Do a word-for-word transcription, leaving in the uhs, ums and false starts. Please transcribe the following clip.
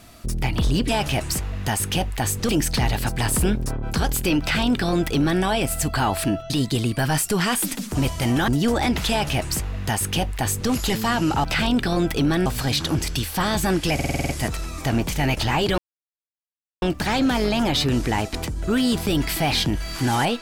Deine Lieblingscaps, das Cap, das Lieblingskleider verblassen? Trotzdem kein Grund, immer Neues zu kaufen. Lege lieber, was du hast. Mit den neuen New and Care Caps. Das Cap, das dunkle Farben auch kein Grund, immer auffrischt und die Fasern glättet, damit deine Kleidung dreimal länger schön bleibt. Rethink Fashion. Neu